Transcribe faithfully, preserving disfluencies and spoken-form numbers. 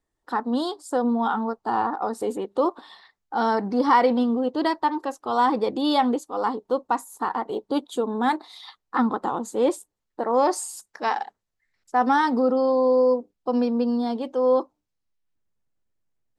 kami semua anggota OSIS itu uh, di hari Minggu itu datang ke sekolah. Jadi yang di sekolah itu pas saat itu cuman anggota OSIS, terus Kak sama guru pembimbingnya gitu.